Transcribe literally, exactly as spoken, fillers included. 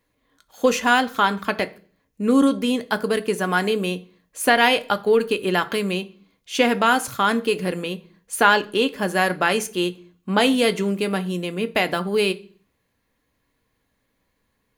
خوشحال خان خٹک نور الدین اکبر کے زمانے میں سرائے اکوڑ کے علاقے میں شہباز خان کے گھر میں سال ایک ہزار بایس کے مئی یا جون کے مہینے میں پیدا ہوئے۔